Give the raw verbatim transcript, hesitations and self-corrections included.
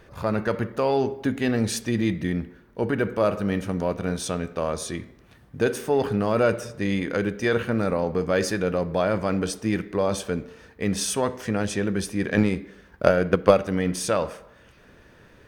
gaan 'n kapitaaltoekenningsstudie doen op die Departement van Water en Sanitasie. Dit volg nadat die ouditeur-generaal bewys het dat daar baie wanbestuur plaasvind en swak finansiële bestuur in die uh, departement self.